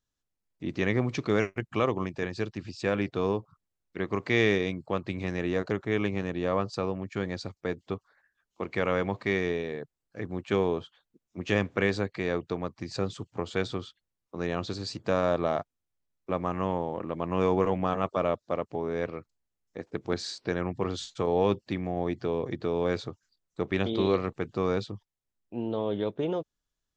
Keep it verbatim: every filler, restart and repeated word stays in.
Y tiene que mucho que ver, claro, con la inteligencia artificial y todo, pero yo creo que en cuanto a ingeniería, creo que la ingeniería ha avanzado mucho en ese aspecto, porque ahora vemos que hay muchos, muchas empresas que automatizan sus procesos, donde ya no se necesita la, la mano, la mano de obra humana para, para poder este, pues, tener un proceso óptimo y todo, y todo eso. ¿Qué opinas tú al Y respecto de eso? no, yo opino